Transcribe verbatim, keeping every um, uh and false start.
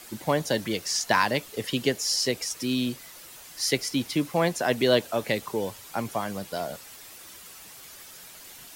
points, I'd be ecstatic. If he gets sixty, sixty-two points, I'd be like, okay, cool. I'm fine with that.